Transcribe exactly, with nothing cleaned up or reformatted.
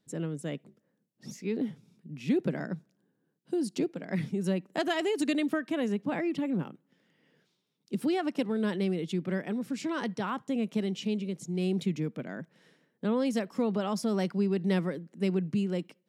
And I was like, excuse me, Jupiter? Who's Jupiter? He's like, I think it's a good name for a kid. I was like, what are you talking about? If we have a kid, we're not naming it Jupiter, and we're for sure not adopting a kid and changing its name to Jupiter. Not only is that cruel, but also like we would never, they would be like